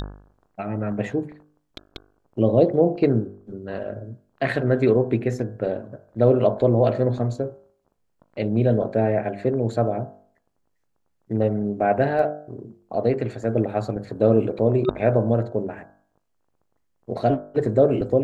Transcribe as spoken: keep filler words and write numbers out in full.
انا بشوف لغايه ممكن آه، اخر نادي اوروبي كسب آه، دوري الابطال اللي هو ألفين وخمسة، الميلان وقتها، يعني ألفين وسبعة. من بعدها قضيه الفساد اللي حصلت في الدوري الايطالي هي دمرت كل حاجه، وخلت الدوري الايطالي